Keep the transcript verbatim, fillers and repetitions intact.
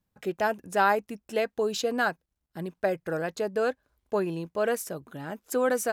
पाकिटांत जाय तितले पयशे नात आनी पेट्रोलाचे दर पयलींपरस सगळ्यांत चड आसा.